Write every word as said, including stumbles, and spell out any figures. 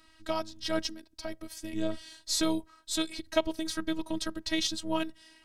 God's judgment type of thing. Yeah. So, so a couple things for biblical interpretation is one,